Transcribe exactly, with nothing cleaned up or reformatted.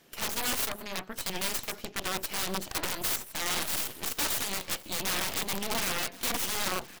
because there are so many opportunities for people to attend events that, especially if, you know, in the new era, it gives you